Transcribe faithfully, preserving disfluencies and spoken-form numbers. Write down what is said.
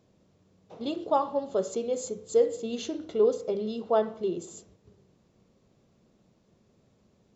Ling Kwang Home for Senior Citizens Yishun Close and Li Hwan Place